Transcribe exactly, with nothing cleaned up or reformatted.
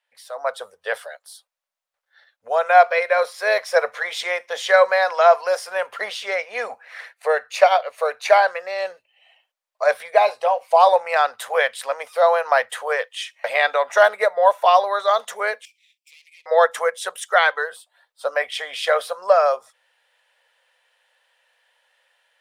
makes so much of the difference. One Up eight oh six said, appreciate the show, man. Love listening. Appreciate you for chi- for chiming in. If you guys don't follow me on Twitch, let me throw in my Twitch handle. I'm trying to get more followers on Twitch, more Twitch subscribers, so make sure you show some love.